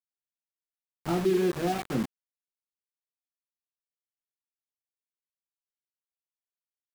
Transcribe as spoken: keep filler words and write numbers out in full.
How did it happen?